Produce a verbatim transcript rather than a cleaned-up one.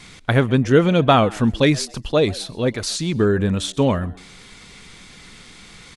I have been driven about from place to place like a seabird in a storm.